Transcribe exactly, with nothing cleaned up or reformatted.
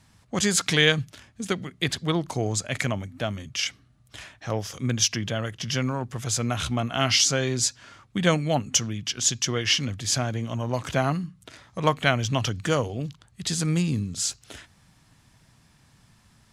What is clear is that it will cause economic damage. Health Ministry Director-General Professor Nachman Ash says, "We don't want to reach a situation of deciding on a lockdown. A lockdown is not a goal, it is a means.